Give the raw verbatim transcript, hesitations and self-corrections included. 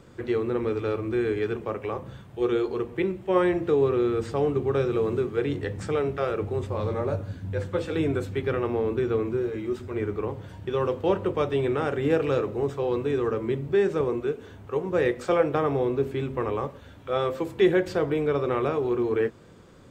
வந்து நம்ம இதில் இருந்து எதிர்பார்க்கலாம். ஒரு ஒரு பின் பாயிண்ட் ஒரு சவுண்டு கூட இதில் வந்து வெரி எக்ஸலண்ட்டாக இருக்கும். ஸோ அதனால் எஸ்பெஷலி இந்த ஸ்பீக்கரை நம்ம வந்து இதை வந்து யூஸ் பண்ணியிருக்கிறோம். இதோட போர்ட்டு பார்த்தீங்கன்னா ரியரில் இருக்கும். ஸோ வந்து இதோட மிட் பேஸை வந்து ரொம்ப எக்ஸலண்ட்டாக நம்ம வந்து ஃபீல் பண்ணலாம். ஃபிஃப்டி ஹெட்ஸ் அப்படிங்கிறதுனால ஒரு ஒரு